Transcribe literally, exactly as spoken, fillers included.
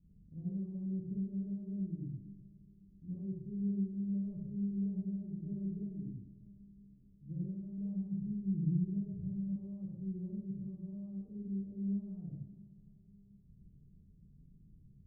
رمضان شهران موصول من مواسم الله عز وجل جمع الله فيه من الخيرات والفضائل أنواعا،